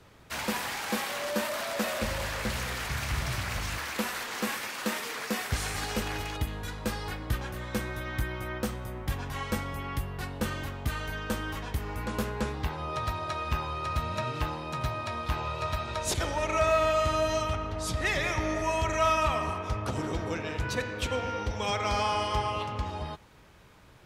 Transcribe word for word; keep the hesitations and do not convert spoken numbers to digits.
세워라 세워라 구름을 재촉 마라.